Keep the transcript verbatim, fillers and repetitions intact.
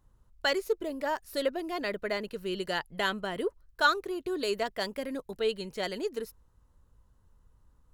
పరిశుభ్రంగా, సులభంగా నడపడానికి వీలుగా డాంబారు, కాంక్రీటు లేదా కంకరను ఉపయోగించాలని దృష్టి